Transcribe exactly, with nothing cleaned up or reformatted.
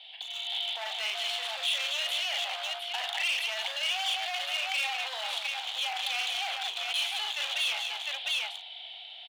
Поддайтесь искушению цвета. Открытие от L'Oréal Cardin Creme Gloss. Яркие оттенки и супер блеск.